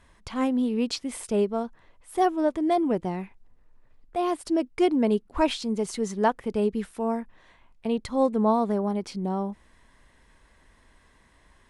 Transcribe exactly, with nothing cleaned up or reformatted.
Time he reached the stable, several of the men were there. They asked him a good many questions as to his luck the day before, and he told them all they wanted to know.